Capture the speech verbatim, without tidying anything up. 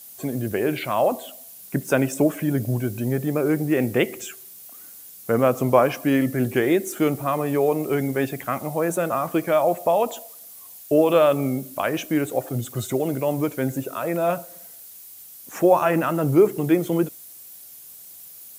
in die Welt schaut, gibt es da nicht so viele gute Dinge, die man irgendwie entdeckt. Wenn man zum Beispiel Bill Gates für ein paar Millionen irgendwelche Krankenhäuser in Afrika aufbaut, oder ein Beispiel, das oft in Diskussionen genommen wird, wenn sich einer vor einen anderen wirft und dem somit